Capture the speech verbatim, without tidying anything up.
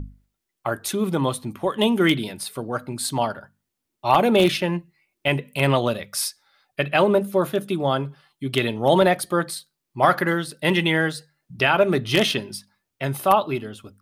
are two of the most important ingredients for working smarter: automation and analytics. At Element four fifty-one, you get enrollment experts, marketers, engineers, data magicians, and thought leaders with